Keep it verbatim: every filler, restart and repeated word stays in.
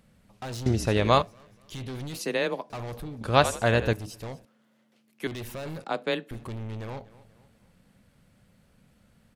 Hajime Isayama, qui est devenu célèbre avant tout grâce à l'attaque des Titans, que les fans appellent plus communément